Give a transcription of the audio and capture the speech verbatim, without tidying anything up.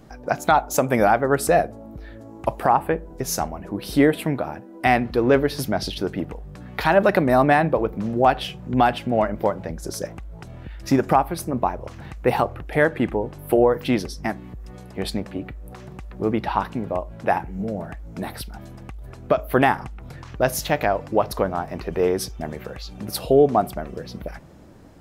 That's not something that I've ever said. A prophet is someone who hears from God and delivers his message to the people. Kind of like a mailman, but with much, much more important things to say. See, the prophets in the Bible, they help prepare people for Jesus. And here's a sneak peek. We'll be talking about that more next month. But for now, let's check out what's going on in today's memory verse, this whole month's memory verse, in fact.